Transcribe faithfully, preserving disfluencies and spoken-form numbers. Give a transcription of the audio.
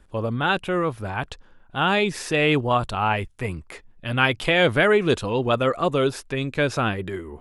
For the matter of that, I say what I think, and I care very little whether others think as I do.